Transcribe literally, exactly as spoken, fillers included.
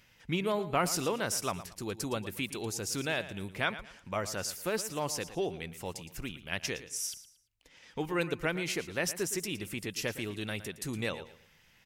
Meanwhile, Barcelona slumped to a two one defeat to Osasuna at the Nou Camp, Barca's first loss at home in forty-three matches. Over in the Premiership, Leicester City defeated Sheffield United two nil.